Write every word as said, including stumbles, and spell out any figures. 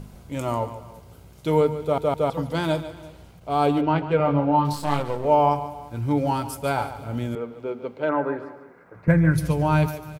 you know, do it, uh, uh, prevent it, uh, you might get on the wrong side of the law, and who wants that? I mean, the, the, the penalties are ten years to life.